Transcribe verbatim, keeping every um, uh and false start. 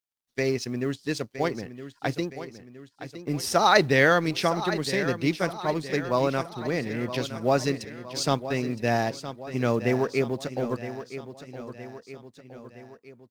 face. I mean, there was disappointment. I, mean, there was disappointment. I think, I, mean, I think inside there, I mean, Sean McDermott was saying the defense probably played well enough to win, and it just wasn't something that, you know, they were able to over. They were able to over. They were able to over. They were able to.